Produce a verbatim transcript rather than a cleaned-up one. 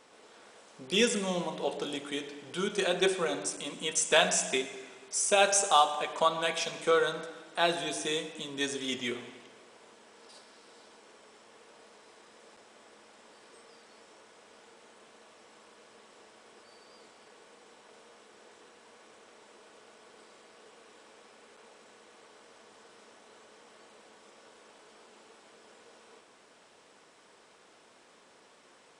This movement of the liquid, due to a difference in its density, sets up a convection current as you see in this video.